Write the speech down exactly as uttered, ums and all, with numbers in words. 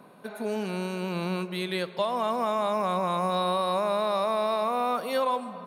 بلقاء